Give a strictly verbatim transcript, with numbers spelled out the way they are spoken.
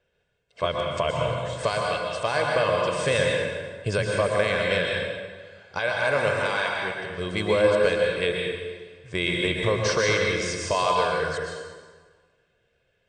Five, five bones. Five bones. Five bones. A fin. He's like, fucking A, I'm in. I, I don't know how accurate the movie was, but it, they, they portrayed his father as